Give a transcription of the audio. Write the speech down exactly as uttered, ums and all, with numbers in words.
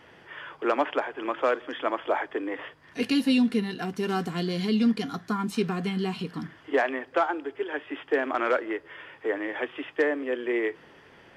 ولمصلحة المصارف مش لمصلحة الناس. كيف يمكن الاعتراض عليه؟ هل يمكن الطعن فيه بعدين لاحقا؟ يعني الطعن بكل هالسيستم، أنا رأيي يعني هالسيستم يلي